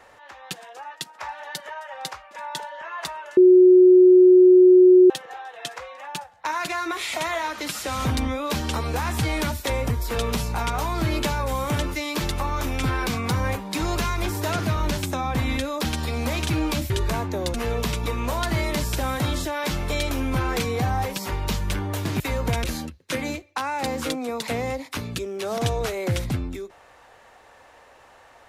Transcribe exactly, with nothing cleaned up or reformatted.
I got my head out the sunroof, I'm blasting our favorite tunes. I only got one thing on my mind. You got me stuck on the thought of you. You're making me feel like the moon. You're more than a sunshine in my eyes. Feel like pretty eyes in your head, you know it. You